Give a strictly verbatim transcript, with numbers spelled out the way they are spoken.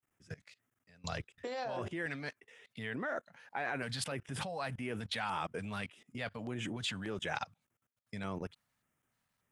music. And like, yeah. well, here in here in America, I, I don't know, just like this whole idea of the job and like, yeah, but what is your, what's your real job? You know, like